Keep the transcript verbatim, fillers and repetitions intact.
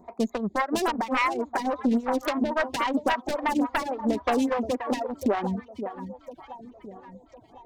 que se informe la Embajada de Estados Unidos en Bogotá y se ha formalizado el mecanismo de extradición.